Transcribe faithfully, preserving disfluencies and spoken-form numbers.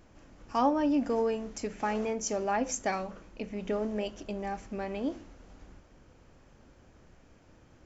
How are you going to finance your lifestyle if you don't make enough money?